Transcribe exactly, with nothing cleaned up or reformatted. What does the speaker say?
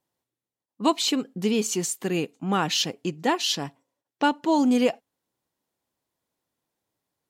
В общем, две сестры, Маша и Даша, пополнили